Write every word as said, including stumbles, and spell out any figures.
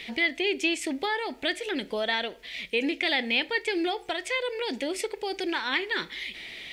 అభ్యర్థి జి సుబ్బారావు ప్రజలను కోరారు. ఎన్నికల నేపథ్యంలో ప్రచారంలో దూసుకుపోతున్న ఆయన